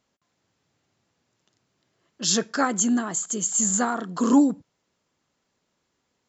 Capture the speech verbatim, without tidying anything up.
жк династия sezar group